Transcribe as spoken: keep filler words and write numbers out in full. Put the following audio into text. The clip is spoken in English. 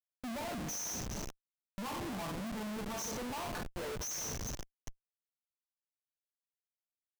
legs. One morning when he was at the marketplace,